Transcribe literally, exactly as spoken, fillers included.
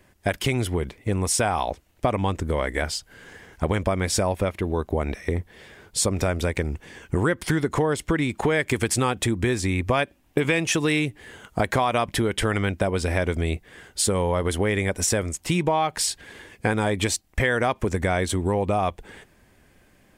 at Kingswood in LaSalle about a month ago, I guess. I went by myself after work one day. Sometimes I can rip through the course pretty quick if it's not too busy, but eventually I caught up to a tournament that was ahead of me. So I was waiting at the seventh tee box, and I just paired up with the guys who rolled up.